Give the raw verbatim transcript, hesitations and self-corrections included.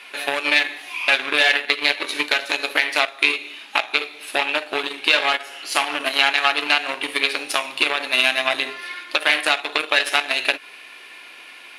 Phone में video editing या कुछ भी करते हैं तो फ्रेंड्स आपकी आपके फ़ोन में कॉलिंग की आवाज़ साउंड नहीं आने वाली, ना नोटिफिकेशन साउंड की आवाज़ नहीं आने वाली। तो फ्रेंड्स आपको कोई परेशान नहीं करना।